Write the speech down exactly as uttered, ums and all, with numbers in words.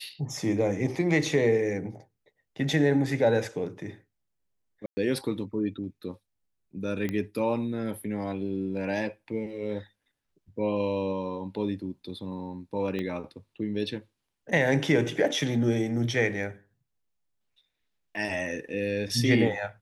Sì, dai. E tu invece che genere musicale ascolti? Guarda, io ascolto un po' di tutto, dal reggaeton fino al rap, un po', un po' di tutto, sono un po' variegato. Tu invece? Eh, anch'io. Ti piacciono i Nu- i Nugenea? Eh, eh, sì, Nugenea?